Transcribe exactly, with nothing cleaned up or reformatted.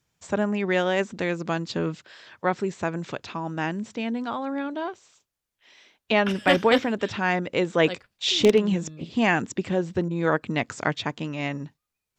suddenly realize that there's a bunch of roughly seven foot tall men standing all around us. And my boyfriend at the time is like, like shitting his pants because the New York Knicks are checking in